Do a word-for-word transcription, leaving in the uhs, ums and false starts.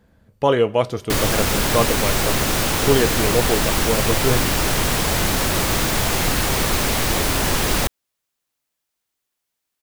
Paljon vastustusta herättänyt kaatopaikka suljettiin lopulta vuonna tuhatyhdeksänsataayhdeksänkymmentä.